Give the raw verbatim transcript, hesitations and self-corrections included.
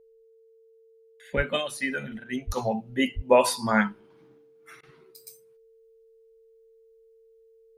Fue conocido en el ring como Big Boss Man.